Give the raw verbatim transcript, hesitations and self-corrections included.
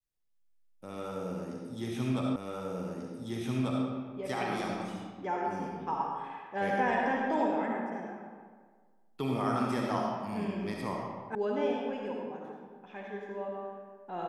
呃，野生的，呃，野生的，也是家里养不起。养不起。嗯，好，呃，但对，但是动物园儿能见到。动物园儿能见到。嗯，没错儿。国内会有吗？还是说？